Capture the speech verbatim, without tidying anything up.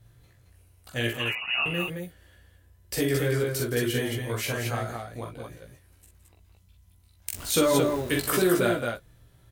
And if you me, take a visit to Beijing or Shanghai one day. So, so it's clear that, that